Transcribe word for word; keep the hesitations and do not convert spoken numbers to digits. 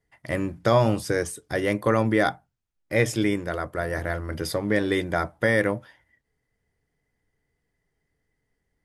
Entonces, allá en Colombia es linda la playa, realmente son bien lindas, pero